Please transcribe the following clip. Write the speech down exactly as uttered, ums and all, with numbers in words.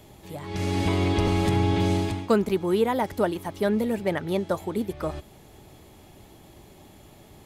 Contribuir a la actualización del ordenamiento jurídico.